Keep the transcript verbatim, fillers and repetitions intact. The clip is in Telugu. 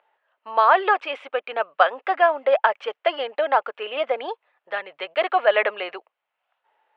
మాల్లో చేసిపెట్టిన బంకగా ఉండే ఆ చెత్త ఏంటో నాకు తెలియదని దాని దగ్గరకు వెళ్లడం లేదు.